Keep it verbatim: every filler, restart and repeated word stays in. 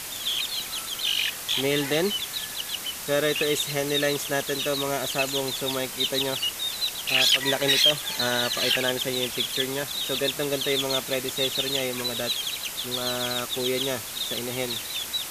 Male din. Pero ito is henny lines natin to mga asabong. So makikita nyo uh, paglaki nito. Uh, pakita namin sa inyo yung picture nya. So ganitong ganito yung mga predecessor nya, yung mga dat mga kuya nya sa inahin.